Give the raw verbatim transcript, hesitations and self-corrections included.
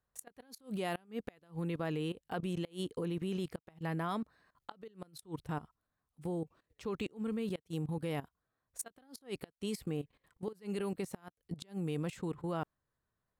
سترہ سو گیارہ میں پیدا ہونے والے ابی لئی اولیویلی کا پہلا نام ابی المنصور تھا۔ وہ چھوٹی عمر میں یتیم ہو گیا۔ سترہ سو اکتیس میں وہ زنگروں کے ساتھ جنگ میں مشہور ہوا۔